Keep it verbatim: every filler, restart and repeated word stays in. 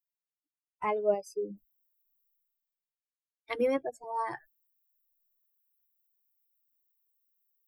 algo así. A mí me pasaba